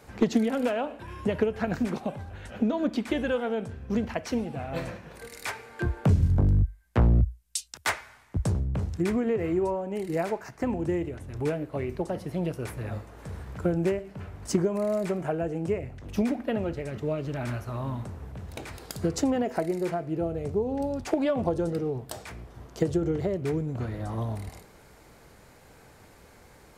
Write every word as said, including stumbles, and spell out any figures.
그게 중요한가요? 그냥 그렇다는 거. 너무 깊게 들어가면 우린 다칩니다. 일구일일 에이 원이 얘하고 같은 모델이었어요. 모양이 거의 똑같이 생겼었어요. 그런데 지금은 좀 달라진 게 중복되는 걸 제가 좋아하지 않아서 그래서 측면의 각인도 다 밀어내고 초기형 버전으로 개조를 해 놓은 거예요.